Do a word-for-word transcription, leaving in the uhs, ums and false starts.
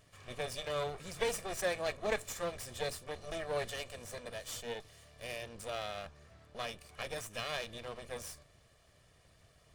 Because, you know, he's basically saying, like, what if Trunks just went Leroy Jenkins into that shit and, uh, like, I guess died, you know, because